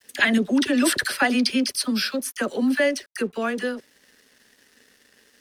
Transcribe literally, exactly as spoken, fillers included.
Eine gute Luftqualität zum Schutz der Umwelt, Gebäude